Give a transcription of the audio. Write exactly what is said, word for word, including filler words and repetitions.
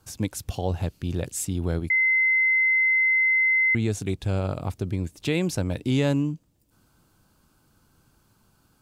This makes Paul happy. Let's see where we... Three years later, after being with James, I met Ian.